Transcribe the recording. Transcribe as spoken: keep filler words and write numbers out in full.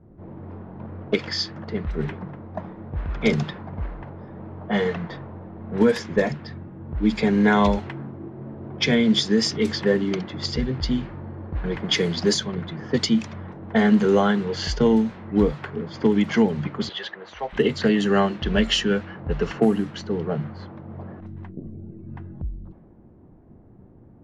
X temporary end. And with that, we can now change this X value into seventy, and we can change this one into thirty, and the line will still work, it will still be drawn, because it's just going to swap the X values around to make sure that the for loop still runs.